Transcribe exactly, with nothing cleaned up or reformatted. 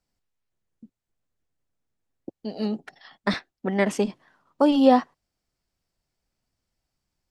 Mm-mm. Nah, bener sih. Oh iya,